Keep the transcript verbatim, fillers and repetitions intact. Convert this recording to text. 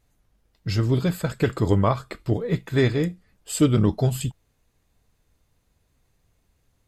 Je voudrais faire quelques remarques pour éclairer ceux de nos concitoyens